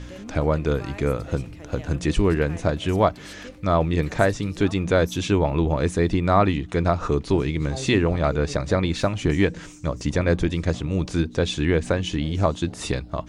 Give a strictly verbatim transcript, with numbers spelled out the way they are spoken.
台湾的一个很很很杰出的人才之外，那我们也很开心，最近在知识网络 S A T Knowledge 跟他合作一门谢荣雅的想象力商学院，即将在最近开始募资，在十月三十一号之前